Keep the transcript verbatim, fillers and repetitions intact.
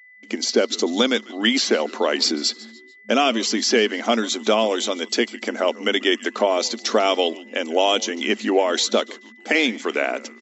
taking steps to limit resale prices, and obviously saving hundreds of dollars on the ticket can help mitigate the cost of travel and lodging if you are stuck paying for that.